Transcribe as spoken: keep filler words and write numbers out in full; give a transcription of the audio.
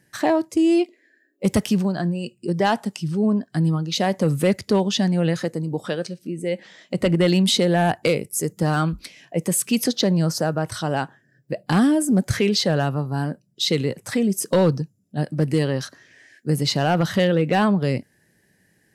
חי אותי את הכיוון, אני יודעת את הכיוון, אני מרגישה את הוקטור שאני הולכת, אני בוחרת לפי זה את הגדלים של העץ, את, ה, את הסקיצות שאני עושה בהתחלה, ואז מתחיל שלב אבל, של להתחיל לצעוד בדרך, וזה שלב אחר לגמרי,